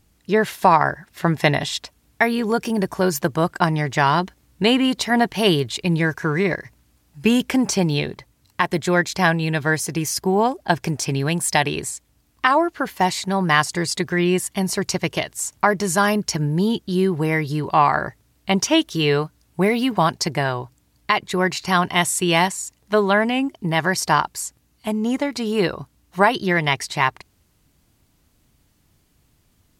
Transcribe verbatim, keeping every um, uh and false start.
You're far from finished. Are you looking to close the book on your job? Maybe turn a page in your career? Be continued at the Georgetown University School of Continuing Studies. Our professional master's degrees and certificates are designed to meet you where you are and take you where you want to go. At Georgetown S C S, the learning never stops, and neither do you. Write your next chapter.